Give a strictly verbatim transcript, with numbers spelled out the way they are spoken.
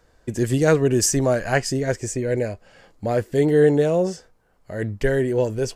If you guys were to see my, actually you guys can see right now, my fingernails are dirty. Well, this